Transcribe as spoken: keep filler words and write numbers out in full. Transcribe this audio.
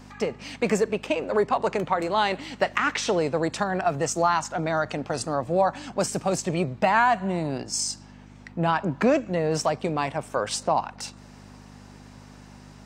because it became the Republican Party line that actually the return of this last American prisoner of war was supposed to be bad news, not good news like you might have first thought.